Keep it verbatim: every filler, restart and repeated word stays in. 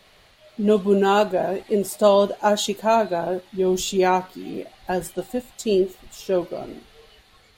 Nobunaga installed Ashikaga Yoshiaki as the fifteenth shogun.